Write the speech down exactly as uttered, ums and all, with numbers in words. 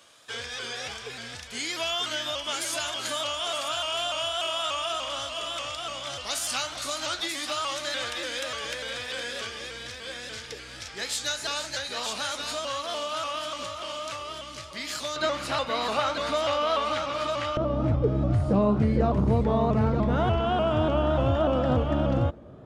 دیوانه و مستم کن مستم کن و دیوانه یک نظر نگاهم کن بی خودم تباهم کن ساقی یا خمارم